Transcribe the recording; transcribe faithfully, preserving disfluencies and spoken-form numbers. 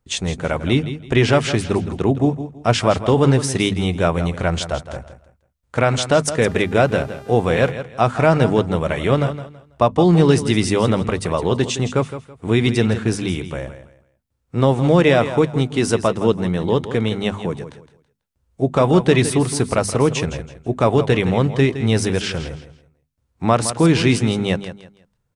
Личные корабли, прижавшись друг к другу, ошвартованы в средней гавани Кронштадта. Кронштадтская бригада О В Р охраны водного района пополнилась дивизионом противолодочников, выведенных из Лиепая. Но в море охотники за подводными лодками не ходят. У кого-то ресурсы просрочены, у кого-то ремонты не завершены. Морской жизни нет.